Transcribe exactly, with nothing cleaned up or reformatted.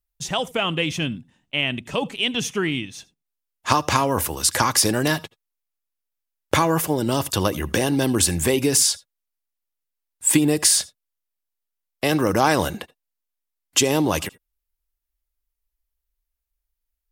Health Foundation, and Koch Industries. How powerful is Cox Internet? Powerful enough to let your band members in Vegas, Phoenix, and Rhode Island jam like